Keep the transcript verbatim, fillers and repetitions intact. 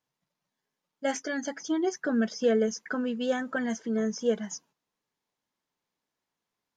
Las transacciones comerciales convivían con las financieras.